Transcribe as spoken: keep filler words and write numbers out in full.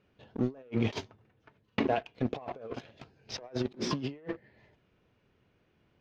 leg that can pop out. So as you can see here,